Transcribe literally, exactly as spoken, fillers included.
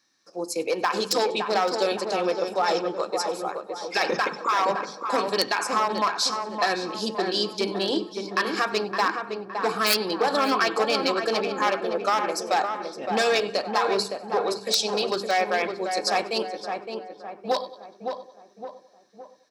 supportive in that he told people I was going to Cambridge before I even got this offer. Like, that's how confident, that's how much um, he believed in me, and having that behind me, whether or not I got in, they were going to be proud of me regardless, but knowing that that was what was pushing me was very, very important. So I think, what, what, what